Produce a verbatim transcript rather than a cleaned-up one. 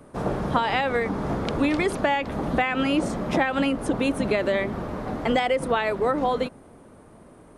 However, we respect families traveling to be together, and that is why we're holding